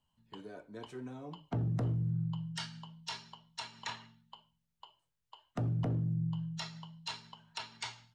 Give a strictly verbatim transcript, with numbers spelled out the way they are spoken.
Hear that metronome?